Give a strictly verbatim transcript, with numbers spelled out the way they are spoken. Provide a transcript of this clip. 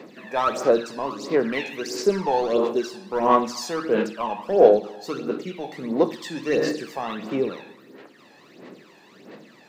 God said to Moses, here, make the symbol of this bronze serpent on a pole so that the people can look to this to find healing.